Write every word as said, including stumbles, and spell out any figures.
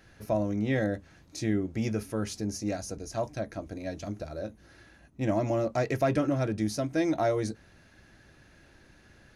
The following year, to be the first in C S at this health tech company, I jumped at it. You know, I'm one of, I, if I don't know how to do something, I always